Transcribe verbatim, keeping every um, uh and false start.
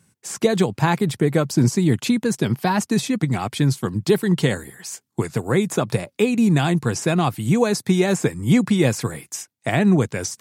Schedule package pickups and see your cheapest and fastest shipping options from different carriers, with rates up to eighty-nine percent off U S P S and U P S rates. And with the